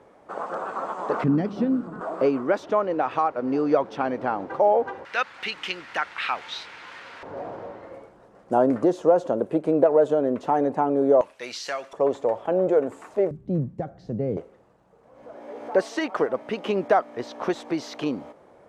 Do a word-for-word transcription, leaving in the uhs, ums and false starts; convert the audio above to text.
The Connection? A restaurant in the heart of New York Chinatown called the Peking Duck House. Now in this restaurant, the Peking Duck restaurant in Chinatown, New York, they sell close to one hundred fifty ducks a day. The secret of Peking duck is crispy skin.